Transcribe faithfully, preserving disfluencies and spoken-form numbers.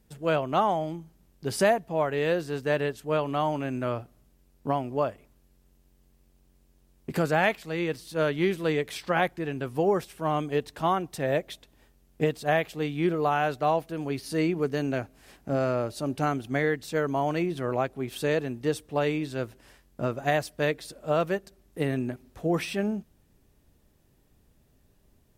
is well known. The sad part is, is that it's well known in the wrong way. Because actually it's uh, usually extracted and divorced from its context. It's actually utilized often, we see, within the uh, sometimes marriage ceremonies, or like we've said, in displays of, of aspects of it in portion.